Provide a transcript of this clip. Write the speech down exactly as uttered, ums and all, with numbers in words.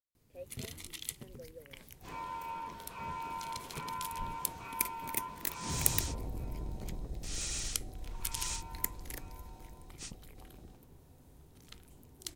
Take it and go your way.